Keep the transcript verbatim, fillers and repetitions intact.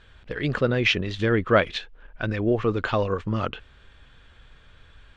Their inclination is very great, and their water the colour of mud.